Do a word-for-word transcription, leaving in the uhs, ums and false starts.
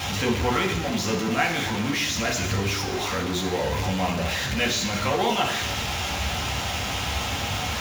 Темпо ритмом, за динаміку, ну шістнадцять рочков реалізувала команда Нельсона Колона.